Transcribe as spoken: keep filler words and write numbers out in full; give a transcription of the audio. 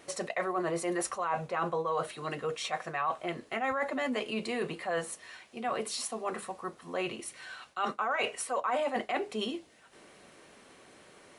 list of everyone that is in this collab down below if you want to go check them out. And, and I recommend that you do because, you know, it's just a wonderful group of ladies. Um, all right, so I have an empty